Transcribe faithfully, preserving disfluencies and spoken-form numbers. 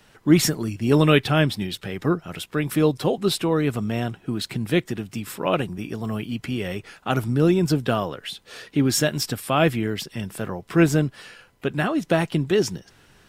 Recently, the Illinois Times newspaper out of Springfield told the story of a man who was convicted of defrauding the Illinois E P A out of millions of dollars. He was sentenced to five years in federal prison, but now he's back in business.